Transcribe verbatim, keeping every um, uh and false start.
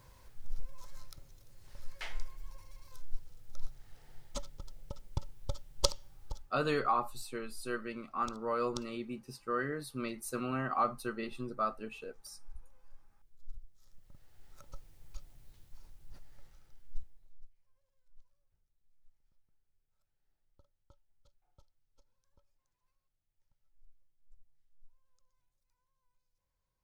Other officers serving on Royal Navy destroyers made similar observations about their ships.